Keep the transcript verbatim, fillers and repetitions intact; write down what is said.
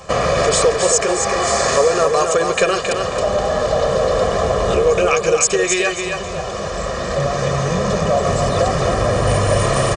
كسر بسكن حوينا ضعفي مكانه أنا قلنا عكنا سكيجية